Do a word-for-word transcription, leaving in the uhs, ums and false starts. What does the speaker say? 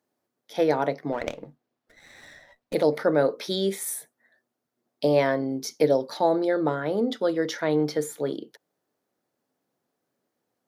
chaotic morning. It'll promote peace and it'll calm your mind while you're trying to sleep.